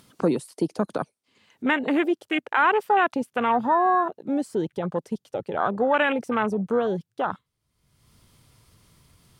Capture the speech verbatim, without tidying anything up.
på just TikTok då. Men hur viktigt är det för artisterna att ha musiken på TikTok idag? Går det liksom ens att breaka?